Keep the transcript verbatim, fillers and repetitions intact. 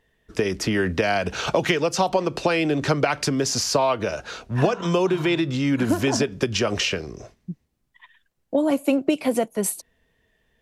Day to your dad. Okay, let's hop on the plane and come back to Mississauga. What motivated you to visit the Junction? Well, I think because at this